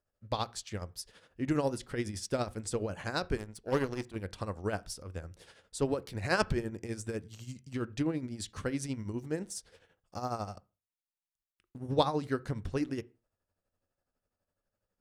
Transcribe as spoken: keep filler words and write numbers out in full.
box jumps. You're doing all this crazy stuff. And so what happens, or you're at least doing a ton of reps of them. So what can happen is that you're doing these crazy movements uh, while you're completely